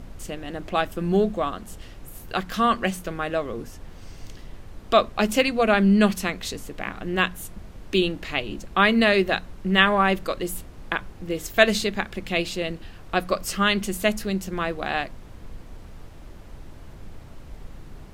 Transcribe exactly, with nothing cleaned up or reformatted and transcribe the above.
him and apply for more grants. I can't rest on my laurels. But I tell you what I'm not anxious about, and that's being paid. I know that now I've got this uh, this fellowship application, I've got time to settle into my work.